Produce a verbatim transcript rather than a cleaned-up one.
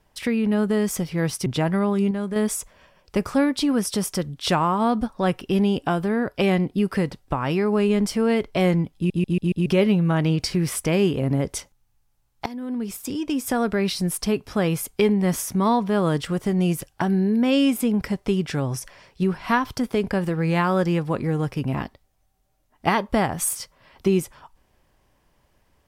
Sure, you know this. If you're a student general, you know this. The clergy was just a job like any other, and you could buy your way into it, and you, you, you, you getting money to stay in it. And when we see these celebrations take place in this small village within these amazing cathedrals, you have to think of the reality of what you're looking at. At best, these